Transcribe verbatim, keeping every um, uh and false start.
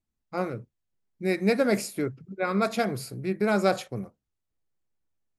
Anladım. Ne, ne demek istiyorsun? Bir anlatır mısın? Bir, biraz aç bunu.